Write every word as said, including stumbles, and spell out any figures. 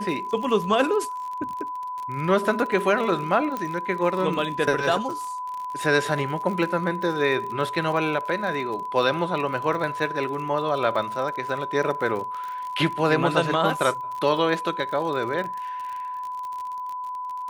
Sí. ¿Somos los malos? No es tanto que fueron los malos, sino que Gordon... ¿Lo malinterpretamos? Se, des- se desanimó completamente de... No es que no vale la pena, digo, podemos a lo mejor vencer de algún modo a la avanzada que está en la Tierra, pero ¿qué podemos hacer más contra todo esto que acabo de ver?